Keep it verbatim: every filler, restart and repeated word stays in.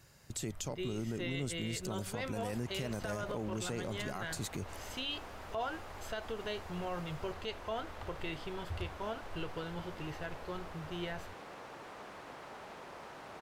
til et topmøde med udenrigsministrene fra blandt andet Canada og U S A om de arktiske. On Saturday morning. ¿Por qué on? Porque dijimos que on lo podemos utilizar con días